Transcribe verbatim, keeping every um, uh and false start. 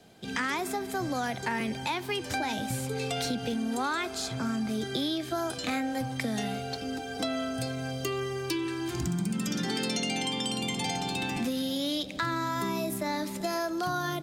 The eyes of the Lord are in every place, keeping watch on the evil and the good. The eyes of the Lord